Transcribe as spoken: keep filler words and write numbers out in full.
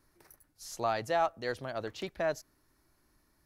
slides out. There's my other cheek pads.